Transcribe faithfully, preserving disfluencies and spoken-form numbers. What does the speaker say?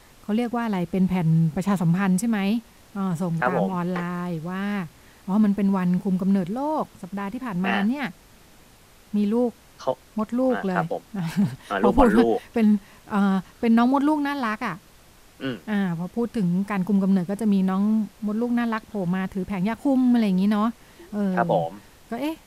เขาเรียกว่าอะไรเป็นแผ่นประชาสัมพันธ์ใช่ไหมอ๋อส่งตามออนไลน์ว่าอ๋อมันเป็นวันคุมกำเนิดโลกสัปดาห์ที่ผ่านมาเนี่ยมีลูกมดลูกเลยพอพูดเป็นเอ่อเป็นน้องมดลูกน่ารักอ่ะอ่าพอพูดถึงการคุมกำเนิดก็จะมีน้องมดลูกน่ารักโผล่มาถือแผงยาคุมอะไรอย่างนี้เนาะเออครับผมก็เอ๊ะ